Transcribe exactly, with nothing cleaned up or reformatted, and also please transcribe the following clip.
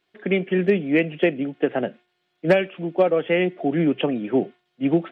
그린필드 유엔 주재 미국 대사는 이날 중국과 러시아의 보류 요청 이후 미국